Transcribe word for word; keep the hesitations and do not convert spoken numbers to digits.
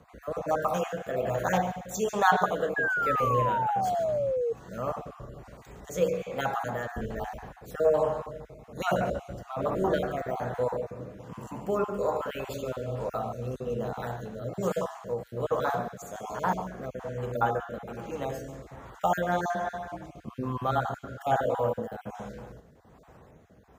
No, nakakahirap talaga. Kahit sino napakaganda picture, mahihirapan siya. No? Kasi napakadami nila. So, yun, mga magulang kailangan ko, full cooperation ko ang hiningi na ating mga o turuan sa lahat ng develop ng Pilipinas para magkaroon ng